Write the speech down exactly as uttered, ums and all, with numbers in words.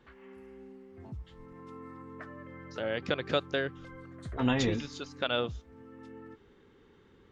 Sorry, I kind of cut there. Oh, no, cheese is just kind of